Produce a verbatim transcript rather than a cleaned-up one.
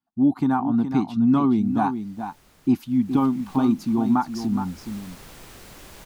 walking out walking on the pitch, on the knowing, pitch that knowing that if you if don't you play don't to your maximum, maximum